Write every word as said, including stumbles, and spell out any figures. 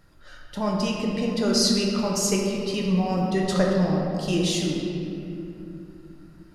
Tandis que Pinto suit consécutivement deux traitements qui échouent.